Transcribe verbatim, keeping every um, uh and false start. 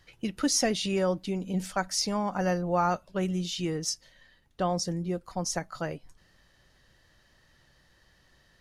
Il peut s'agir d'une infraction à la loi religieuse dans un lieu consacré.